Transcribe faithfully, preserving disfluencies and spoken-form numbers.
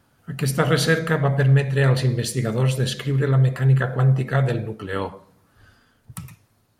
Aquesta recerca va permetre als investigadors descriure la mecànica quàntica del nucleó.